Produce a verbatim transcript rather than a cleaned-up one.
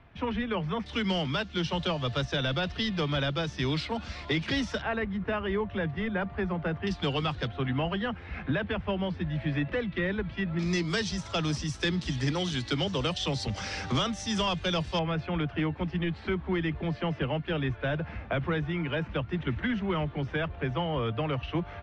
changer leurs instruments. Matt, le chanteur, va passer à la batterie, Dom à la basse et au chant, et Chris à la guitare et au clavier. La présentatrice ne remarque absolument rien. La performance est diffusée telle qu'elle, pied de nez magistral au système qu'ils dénoncent justement dans leurs chansons. vingt-six ans après leur formation, le trio continue de secouer les consciences et remplir les stades. Uprising reste leur titre le plus joué en concert, présent dans leur show.